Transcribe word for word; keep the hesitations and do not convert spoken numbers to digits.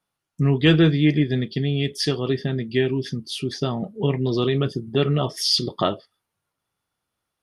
Nugad ad yili d nekkni i d tiɣri taneggarut n tsuta ur neẓri ma tedder neɣ tesselqaf.